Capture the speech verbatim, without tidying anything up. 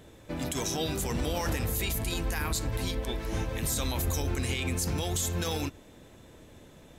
into a home for more than fifteen thousand people and some of Copenhagen's most known